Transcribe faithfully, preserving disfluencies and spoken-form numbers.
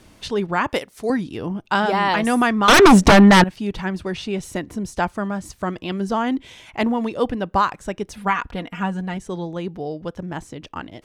actually wrap it for you. Um, yes. I know my mom has done that a few times where she has sent some stuff from us from Amazon. And when we open the box, like it's wrapped and it has a nice little label with a message on it.